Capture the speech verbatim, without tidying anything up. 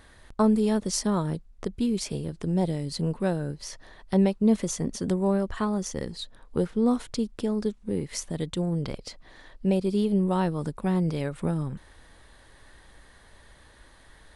On the other side, the beauty of the meadows and groves, and magnificence of the royal palaces, with lofty gilded roofs that adorned it, made it even rival the grandeur of Rome.